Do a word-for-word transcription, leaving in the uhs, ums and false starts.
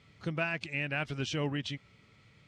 Come back, and after the show, reaching